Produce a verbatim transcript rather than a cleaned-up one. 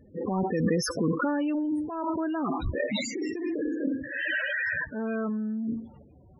poate descurca e un apă lapte. um,